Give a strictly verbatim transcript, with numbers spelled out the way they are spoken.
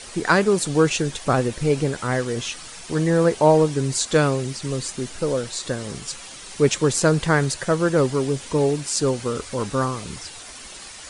The idols worshipped by the pagan Irish were nearly all of them stones, mostly pillar stones, which were sometimes covered over with gold, silver, or bronze.